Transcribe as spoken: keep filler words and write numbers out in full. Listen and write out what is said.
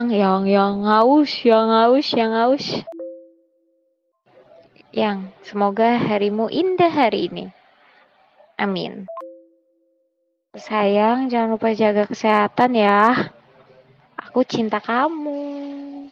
yang yang haus, yang haus, yang haus. Yang semoga harimu indah hari ini. Amin. Sayang, jangan lupa jaga kesehatan ya. Aku cinta kamu.